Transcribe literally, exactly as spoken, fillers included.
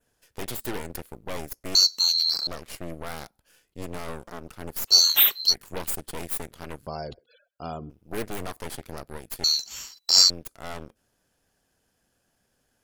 They just do it in different ways. Be luxury rap, you know, um, kind of like Ross adjacent kind of vibe. Um, weirdly enough, they should collaborate too. And, um,